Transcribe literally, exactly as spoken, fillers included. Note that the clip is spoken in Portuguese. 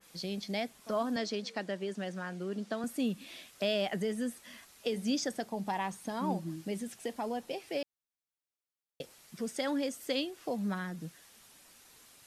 gente, né, torna a gente cada vez mais maduro. Então, assim, é, às vezes existe essa comparação, uhum. mas isso que você falou é perfeito. Você é um recém-formado.